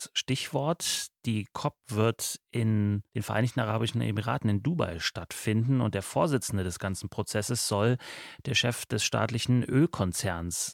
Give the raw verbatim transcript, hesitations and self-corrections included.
Stichwort. Die C O P wird in den Vereinigten Arabischen Emiraten in Dubai stattfinden und der Vorsitzende des ganzen Prozesses soll der Chef des staatlichen Ölkonzerns